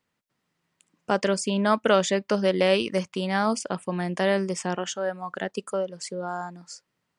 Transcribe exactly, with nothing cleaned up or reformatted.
Patrocinó proyectos de ley destinados a fomentar el desarrollo democrático de los ciudadanos.